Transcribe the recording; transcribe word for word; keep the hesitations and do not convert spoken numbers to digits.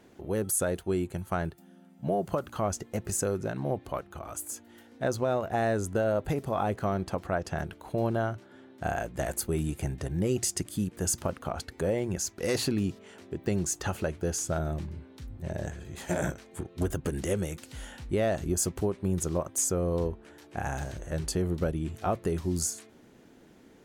website where you can find more podcast episodes and more podcasts, as well as the PayPal icon top right hand corner. Uh, that's where you can donate to keep this podcast going, especially with things tough like this, um, uh, with a pandemic. Yeah, your support means a lot. So, uh, and to everybody out there who's